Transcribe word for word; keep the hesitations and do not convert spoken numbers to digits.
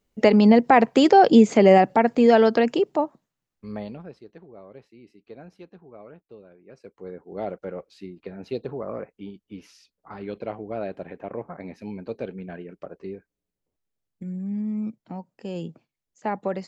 Termina el partido y se le da el partido al otro equipo. Menos de siete jugadores, sí. Si quedan siete jugadores todavía se puede jugar, pero si quedan siete jugadores y, y hay otra jugada de tarjeta roja, en ese momento terminaría el partido. Mm, ok. O sea, por eso